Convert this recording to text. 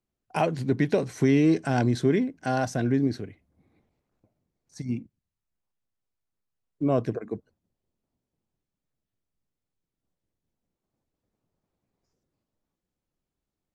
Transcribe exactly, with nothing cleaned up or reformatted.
Ah, repito, fui a Missouri, a San Luis, Missouri. Sí, no te preocupes.